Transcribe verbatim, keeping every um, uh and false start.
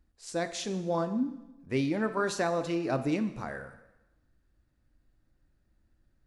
Section one. The universality of the empire.